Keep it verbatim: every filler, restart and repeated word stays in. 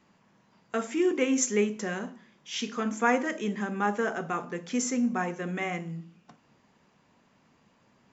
A few days later, she confided in her mother about the kissing by the man.